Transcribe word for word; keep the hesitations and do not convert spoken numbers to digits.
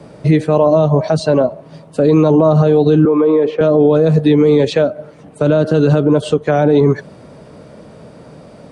فرآه حسنا، فإن الله يضل من يشاء ويهدي من يشاء، فلا تذهب نفسك عليهم.